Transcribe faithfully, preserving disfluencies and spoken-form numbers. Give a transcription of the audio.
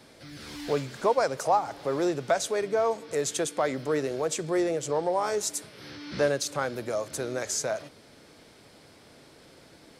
Well, you could go by the clock, but really the best way to go is just by your breathing. Once your breathing is normalized, then it's time to go to the next set.